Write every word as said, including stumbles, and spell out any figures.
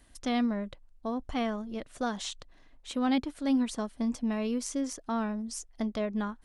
stammered, all pale yet flushed. She wanted to fling herself into Marius' arms and dared not.